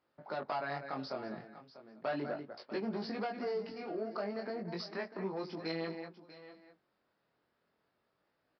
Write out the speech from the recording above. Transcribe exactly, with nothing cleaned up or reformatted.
कर पा रहे हैं कम समय में, पहली बात। लेकिन दूसरी बात यह है कि वो कहीं ना कहीं डिस्ट्रैक्ट भी हो चुके हैं